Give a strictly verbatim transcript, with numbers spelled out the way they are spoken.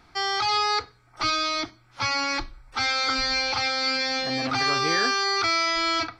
And then I'm going to go here.